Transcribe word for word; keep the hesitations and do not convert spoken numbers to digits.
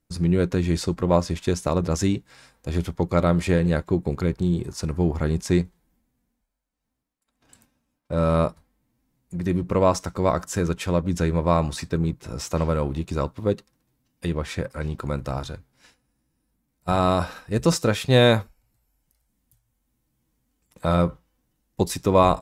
zmiňujete, že jsou pro vás ještě stále drazí, takže předpokládám, že nějakou konkrétní cenovou hranici, kdyby pro vás taková akce začala být zajímavá, musíte mít stanovenou. Díky za odpověď i vaše ranní komentáře. A je to strašně pocitová